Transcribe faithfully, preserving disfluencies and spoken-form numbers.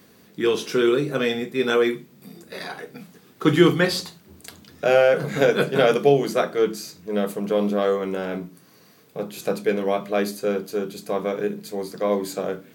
Yours truly. I mean, you know, he, could you have missed? Uh, you know, the ball was that good, you know, from John Joe, and um, I just had to be in the right place to, to just divert it towards the goal. So